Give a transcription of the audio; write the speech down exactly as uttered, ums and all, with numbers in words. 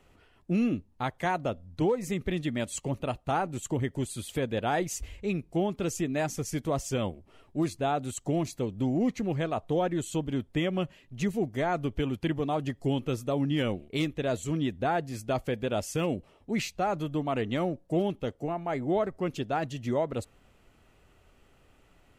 Um a cada dois empreendimentos contratados com recursos federais encontra-se nessa situação. Os dados constam do último relatório sobre o tema divulgado pelo Tribunal de Contas da União. Entre as unidades da federação, o estado do Maranhão conta com a maior quantidade de obras